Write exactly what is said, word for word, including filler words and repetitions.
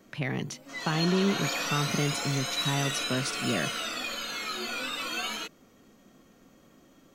Parent, finding your confidence in your child's first year.